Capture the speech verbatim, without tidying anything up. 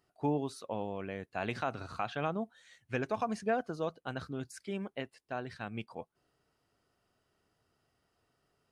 לקורס או לתהליך ההדרכה שלנו, ולתוך המסגרת הזאת אנחנו יוצקים את תהליך המיקרו.